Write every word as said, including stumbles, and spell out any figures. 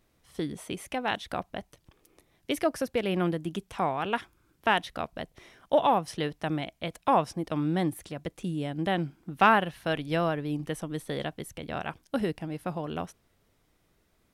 fysiska värdskapet. Vi ska också spela in om det digitala värdskapet och avsluta med ett avsnitt om mänskliga beteenden. Varför gör vi inte som vi säger att vi ska göra och hur kan vi förhålla oss?